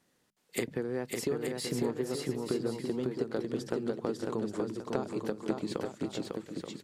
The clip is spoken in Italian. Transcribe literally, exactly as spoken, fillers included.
e per reazione si muoveva più pesantemente calpestando quasi con volontà i tappeti soffici.